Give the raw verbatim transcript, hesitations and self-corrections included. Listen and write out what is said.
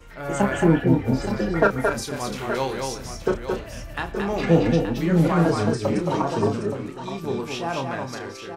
It's actually Professor Montriolis. At the moment, we are finding the evil of Shadow Master.